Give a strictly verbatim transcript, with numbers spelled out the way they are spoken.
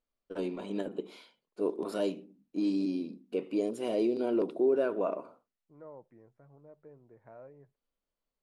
No, imagínate. Tú, o sea, y, y que pienses ahí una locura, wow. No, piensas una pendejada y